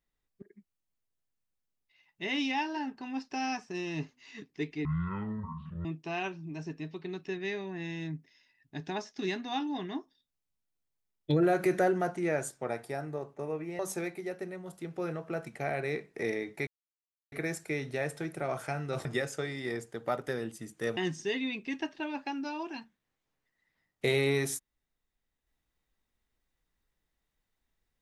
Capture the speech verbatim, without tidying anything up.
Hey Alan, ¿cómo estás? Eh, te quería preguntar, hace tiempo que no te veo. Eh, ¿estabas estudiando algo, no? Hola, ¿qué tal, Matías? Por aquí ando, ¿todo bien? Se ve que ya tenemos tiempo de no platicar, ¿eh? Eh, ¿qué crees que ya estoy trabajando? Ya soy este, parte del sistema. ¿En serio? ¿En qué estás trabajando ahora? Es-